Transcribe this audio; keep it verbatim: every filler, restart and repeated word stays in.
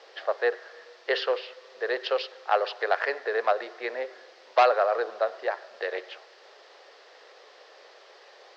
satisfacer esos derechos a los que la gente de Madrid tiene, valga la redundancia, derecho.